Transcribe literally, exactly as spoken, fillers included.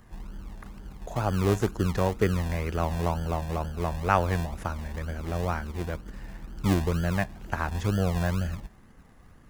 ความรู้สึกคุณโจ๊กเป็นยังไงลองลองลองลองลองเล่าให้หมอฟังหน่อยได้ไหมครับระหว่างที่แบบอยู่บนนั้นน่ะสามชั่วโมงนั้นนะ